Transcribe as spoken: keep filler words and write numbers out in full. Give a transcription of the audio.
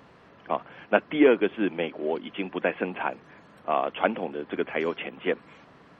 啊，那第二个是美国已经不再生产啊传统的这个柴油潜舰，